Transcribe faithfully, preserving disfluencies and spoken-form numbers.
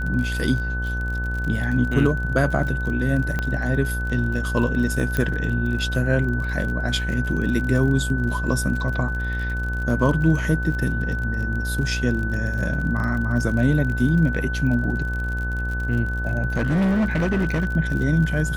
مش لاقيها. يعني كل إمم. واحد بقى بعد الكلية أنت أكيد عارف اللي خلا اللي سافر، اللي اشتغل وح وعاش حياته، اللي اتجوّز وخلاص انقطع. فبرضه حتّة ال ال السوشيال مع مع زمايلك دي ما بقِتش موجودة. إمم. آآ فدي من ضمن الحاجات اللي كانت مخلّياني مش عايز